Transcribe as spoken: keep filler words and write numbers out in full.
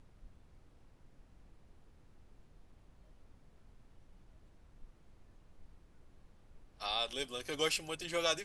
Ah, LeBlanc eu gosto muito de jogar de